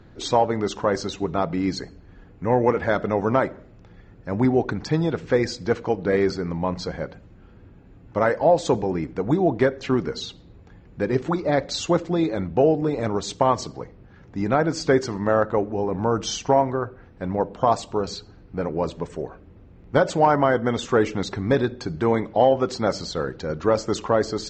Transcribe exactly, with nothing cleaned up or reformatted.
solving this crisis would not be easy, nor would it happen overnight, and we will continue to face difficult days in the months ahead. But I also believe that we will get through this, that if we act swiftly and boldly and responsibly, the United States of America will emerge stronger and more prosperous than it was before. That's why my administration is committed to doing all that's necessary to address this crisis